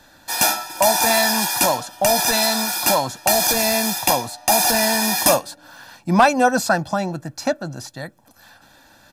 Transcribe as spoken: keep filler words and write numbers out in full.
Open, close, open, close, open, close, open, close. You might notice I'm playing with the tip of the stick.